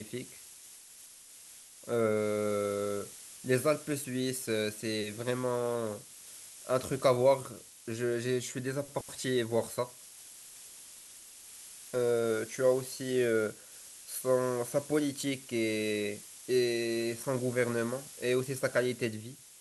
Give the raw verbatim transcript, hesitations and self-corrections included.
magnifique. Euh, les Alpes suisses, euh, c'est vraiment un truc à voir. Je, j'ai- je suis déjà parti voir ça. Euh, tu as aussi euh, son- sa politique et, et son gouvernement et aussi sa qualité de vie.